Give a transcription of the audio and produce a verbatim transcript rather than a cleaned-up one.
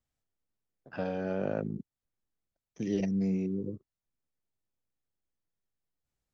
آه يعني